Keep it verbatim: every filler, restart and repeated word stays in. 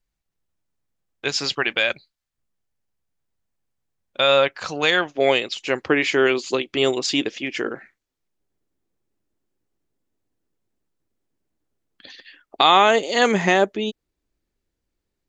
This is pretty bad. Uh, clairvoyance, which I'm pretty sure is like being able to see the future. I am happy.